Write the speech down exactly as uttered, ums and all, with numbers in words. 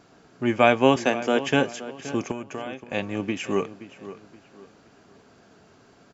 Revival Centre Church, Soo Chow Drive and New Bridge Road